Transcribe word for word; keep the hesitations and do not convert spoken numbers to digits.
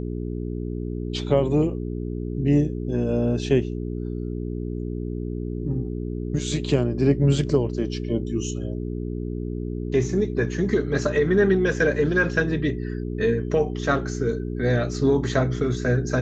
çıkardığı bir e, şey müzik, yani direkt müzikle ortaya çıkıyor diyorsun yani. Kesinlikle. Çünkü mesela Eminem'in mesela Eminem sence bir e, pop şarkısı veya slow bir şarkı sözü sen, sen